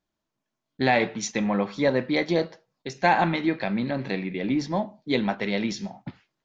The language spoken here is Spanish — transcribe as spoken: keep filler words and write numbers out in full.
La epistemología de Piaget está a medio camino entre el idealismo y el materialismo.